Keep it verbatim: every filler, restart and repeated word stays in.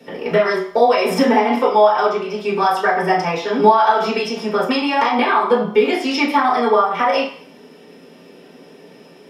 There is always demand for more L G B T Q plus representation, more L G B T Q plus media, and now the biggest YouTube channel in the world had a